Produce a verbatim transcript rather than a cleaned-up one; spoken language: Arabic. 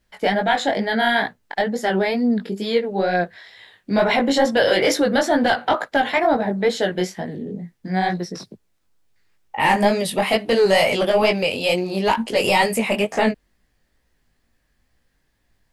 انا بعشق ان انا البس الوان كتير، وما بحبش اسبق الاسود مثلا. ده اكتر حاجه ما بحبش البسها، ال- ان انا البس اسود. انا مش بحب ال- الغوامق يعني، لا تلاقي عندي حاجات فعلا.